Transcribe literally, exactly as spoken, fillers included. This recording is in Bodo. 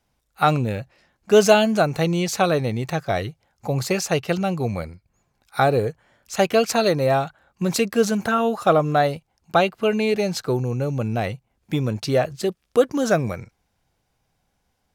आंनो गोजान जानथायनि सालायनायनि थाखाय गंसे साइकेल नांगौमोन आरो साइकेल सालायनाया मोनसे गोजोनथाव खालामनाय बाइकफोरनि रेन्जखौ नुनो मोन्नाय बिमोनथिया जोबोद मोजांमोन।